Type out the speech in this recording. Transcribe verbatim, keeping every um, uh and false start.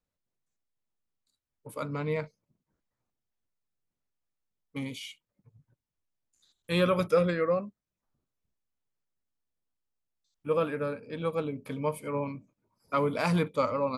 وفي ألمانيا. ماشي. إيه هي لغة أهل إيران؟ اللغة الإيران، إيه اللغة اللي بيتكلموها في إيران؟ أو الأهل بتوع إيران.